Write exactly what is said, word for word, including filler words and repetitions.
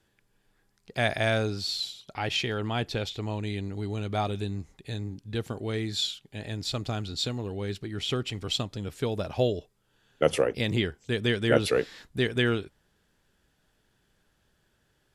As I share in my testimony, and we went about it in, in different ways and sometimes in similar ways, but you're searching for something to fill that hole. That's right. In here. There, there, there's, That's right. There, there,